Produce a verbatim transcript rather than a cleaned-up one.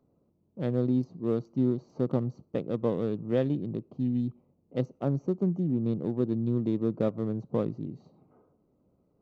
analysts were still circumspect about a rally in the kiwi as uncertainty remained over the new Labour government's policies